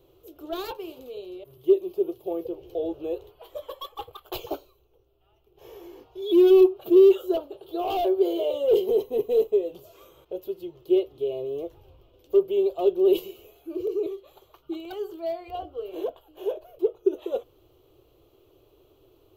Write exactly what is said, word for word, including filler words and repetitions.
It's grabbing me. Getting to the point of oldness. You piece of garbage! That's what you get, Ganny, for being ugly. He is very ugly.